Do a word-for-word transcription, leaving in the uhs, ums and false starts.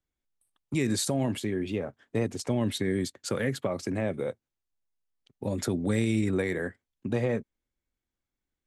Yeah, the Storm series. Yeah, they had the Storm series. So Xbox didn't have that. Well, until way later. They had